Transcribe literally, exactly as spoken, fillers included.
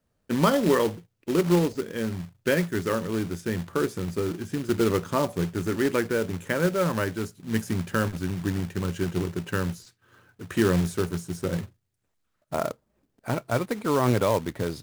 In my world, liberals and bankers aren't really the same person, so it seems a bit of a conflict. Does it read like that in Canada, or am I just mixing terms and reading too much into what the terms appear on the surface to say? Uh, I, I don't think you're wrong at all, because